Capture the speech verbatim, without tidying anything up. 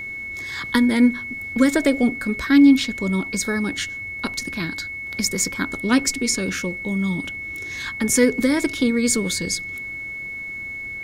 And then whether they want companionship or not is very much up to the cat. Is this a cat that likes to be social or not? And so they're the key resources.